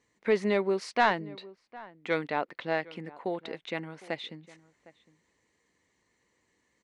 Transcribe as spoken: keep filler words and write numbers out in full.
Prisoner will stand, droned out the clerk in the Court of General Sessions.